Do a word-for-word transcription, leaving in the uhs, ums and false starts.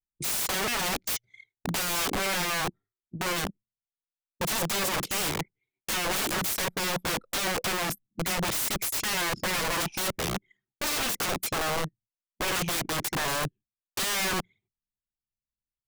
so much that, you know, that it just doesn't care. And write yourself off like, oh, it was, there were sixteen, oh, what happened? Well, it was eighteen, what happened today? And